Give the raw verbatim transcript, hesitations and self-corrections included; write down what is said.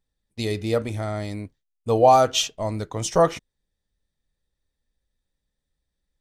the idea behind the watch on the construction.